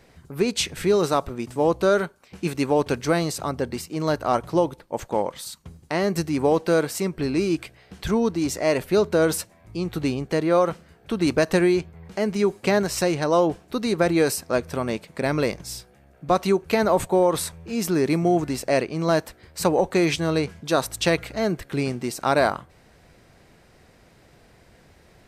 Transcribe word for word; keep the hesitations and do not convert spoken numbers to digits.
which fills up with water if the water drains under this inlet are clogged, of course. And the water simply leak through these air filters into the interior to the battery, and you can say hello to the various electronic gremlins. But you can of course easily remove this air inlet, so occasionally just check and clean this area.